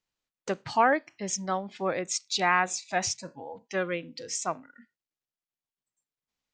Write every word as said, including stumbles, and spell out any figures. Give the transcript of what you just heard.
The park is known for its jazz festival during the summer.